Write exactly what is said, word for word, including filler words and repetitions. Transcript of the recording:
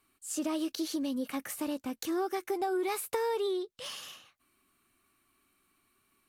白雪姫に隠された驚愕の裏ストーリー。